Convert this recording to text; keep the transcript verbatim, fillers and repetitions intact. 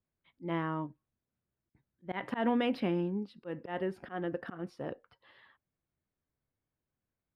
Now, that title may change, but that is kind of the concept.